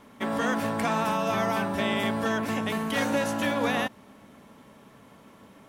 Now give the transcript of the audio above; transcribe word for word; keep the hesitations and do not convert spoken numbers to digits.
Color on paper and give this to